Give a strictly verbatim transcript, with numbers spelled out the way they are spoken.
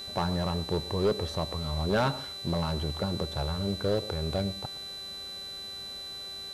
Pangeran Purboyo beserta pengawalnya melanjutkan perjalanan ke benteng